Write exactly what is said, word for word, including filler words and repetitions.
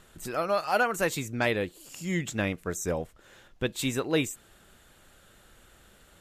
I'm not, I don't want to say she's made a huge name for herself, but she's at least